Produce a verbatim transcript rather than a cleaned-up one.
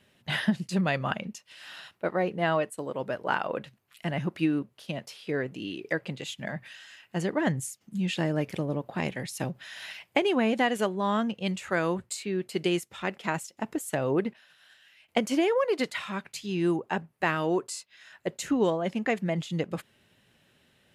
to my mind. But right now it's a little bit loud, and I hope you can't hear the air conditioner as it runs. Usually I like it a little quieter. So anyway, that is a long intro to today's podcast episode. And today I wanted to talk to you about a tool. I think I've mentioned it before.